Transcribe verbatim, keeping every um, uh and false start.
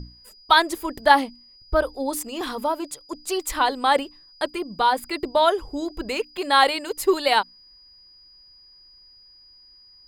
ਪੰਜ ਫੁੱਟ ਦਾ ਹੈ ਪਰ ਉਸ ਨੇ ਹਵਾ ਵਿੱਚ ਉੱਚੀ ਛਾਲ ਮਾਰੀ ਅਤੇ ਬਾਸਕਟਬਾਲ ਹੂਪ ਦੇ ਕੀਨਾਰੇ ਨੂੰ ਛੂਹ ਲਿਆ।